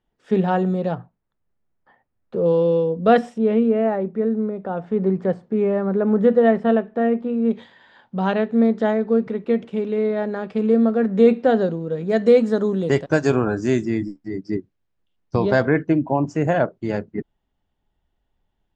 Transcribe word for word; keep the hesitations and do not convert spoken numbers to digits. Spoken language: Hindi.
फिलहाल मेरा तो बस यही है, आईपीएल में काफ़ी दिलचस्पी है। मतलब मुझे तो ऐसा लगता है कि भारत में चाहे कोई क्रिकेट खेले या ना खेले, मगर देखता ज़रूर है या देख ज़रूर लेता देखता जरूर है, जी जी जी जी जी। तो है। फेवरेट टीम कौन सी है आपकी आईपीएल?